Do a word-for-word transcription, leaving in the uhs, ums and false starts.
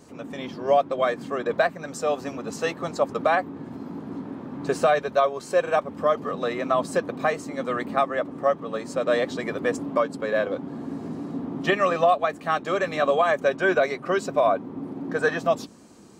from the finish right the way through. They're backing themselves in with a sequence off the back to say that they will set it up appropriately, and they'll set the pacing of the recovery up appropriately so they actually get the best boat speed out of it. Generally, lightweights can't do it any other way. If they do, they get crucified because they're just not